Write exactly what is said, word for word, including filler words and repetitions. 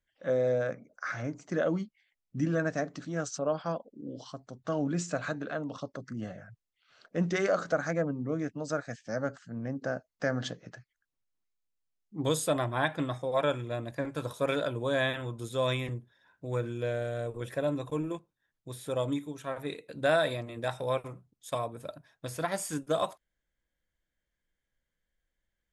آه حاجات كتير قوي. دي اللي انا تعبت فيها الصراحه وخططتها، ولسه لحد الان بخطط ليها يعني. انت ايه اكتر حاجه من وجهه نظرك هتتعبك في ان انت تعمل شقتك؟ بص انا معاك ان حوار ال- انك انت تختار الالوان والديزاين وال... والكلام ده كله والسيراميك ومش عارف ايه ده، يعني ده حوار صعب فعلا، بس انا حاسس ده